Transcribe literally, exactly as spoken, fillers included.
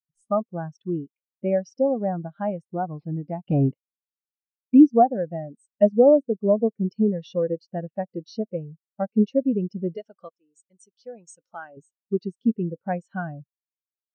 slump last week, they are still around the highest levels in a decade. These weather events, as well as the global container shortage that affected shipping, are contributing to the difficulties in securing supplies, which is keeping the price high.